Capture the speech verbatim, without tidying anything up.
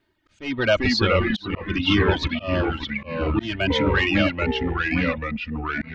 favorite episodes over the years of Reinvention Radio. Reinvention Radio.